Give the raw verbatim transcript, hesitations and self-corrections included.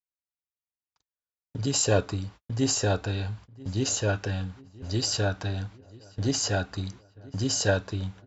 Десятый, десятая, десятая, десятая, десятый, десятый.